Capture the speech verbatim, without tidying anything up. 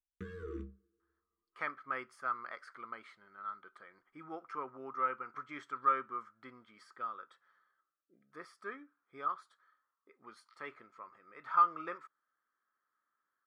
Kemp made some exclamation in an undertone. He walked to a wardrobe and produced a robe of dingy scarlet. "This do?" he asked. It was taken from him. It hung limp.